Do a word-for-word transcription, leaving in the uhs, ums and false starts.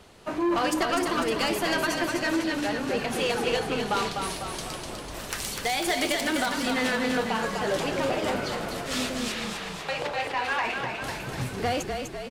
Pawis na pawis na kami. Guys, sa labas kasi kami nag-alupay kasi ang bigat ng bank. Dahil sa bigat ng bank, hindi na namin mapakot sa loob. Wait, kapag ilang. Guys, guys, guys.